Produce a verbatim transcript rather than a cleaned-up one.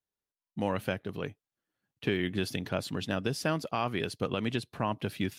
more effectively to your existing customers. Now, this sounds obvious, but let me just prompt a few